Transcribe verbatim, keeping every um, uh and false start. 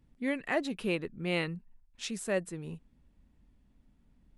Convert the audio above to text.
"You're an educated man," she said to me.